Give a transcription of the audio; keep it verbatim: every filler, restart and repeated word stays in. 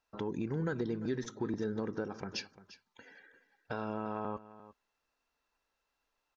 in una delle migliori scuole del nord della Francia. Uh,